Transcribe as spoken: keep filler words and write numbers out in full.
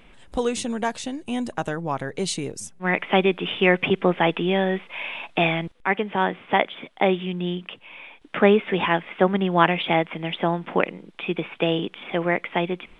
pollution reduction, and other water issues. We're excited to hear people's ideas, and Arkansas is such a unique place. We have so many watersheds, and they're so important to the state, so we're excited